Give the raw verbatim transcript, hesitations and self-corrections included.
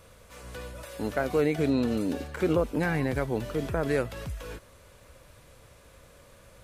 การกล้วยนี้ขึ้นขึ้นรถง่ายนะครับผมขึ้นแป๊บเดียว